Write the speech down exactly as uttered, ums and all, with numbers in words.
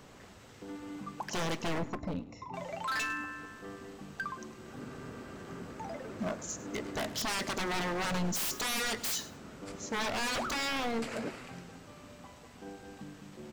Gotta go with the pink. Let's get that cat with a little running start so I outdive.